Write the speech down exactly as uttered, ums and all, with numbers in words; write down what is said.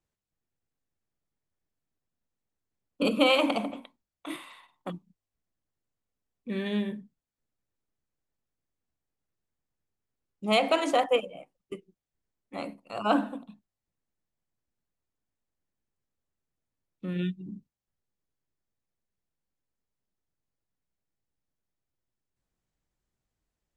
امم. هي كل شوية يعني. اه. أمم.